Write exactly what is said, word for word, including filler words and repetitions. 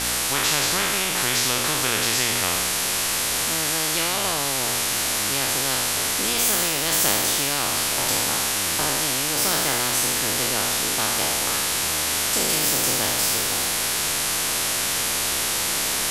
which has greatly increased local villages' income.